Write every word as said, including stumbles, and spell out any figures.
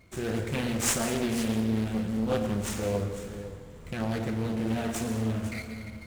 The kind of sighting and, uh, and looking, so kind of like I'm looking at some uh,